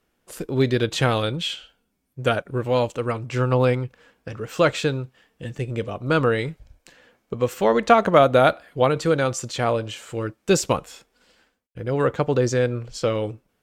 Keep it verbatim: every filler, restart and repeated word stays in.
we did a challenge that revolved around journaling and reflection and thinking about memory. But before we talk about that, I wanted to announce the challenge for this month. I know we're a couple days in, so